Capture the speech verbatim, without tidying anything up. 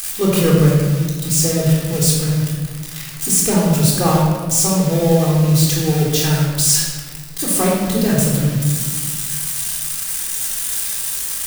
"Look here, Brick," he said, whispering. "The scoundrel's got some hold on these two old chaps. They're frightened to death of him."